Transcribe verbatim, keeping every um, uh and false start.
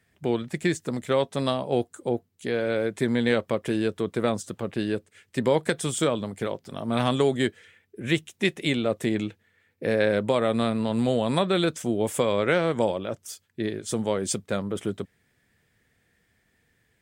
både till Kristdemokraterna och, och eh, till Miljöpartiet och till Vänsterpartiet tillbaka till Socialdemokraterna. Men han låg ju riktigt illa till eh, bara någon, någon månad eller två före valet i, som var i september slutet.